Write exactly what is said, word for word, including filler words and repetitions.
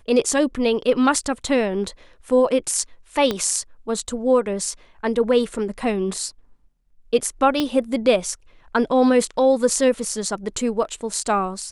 In its opening it must have turned, for its face was toward us and away from the cones. Its body hid the disk and almost all the surfaces of the two watchful stars.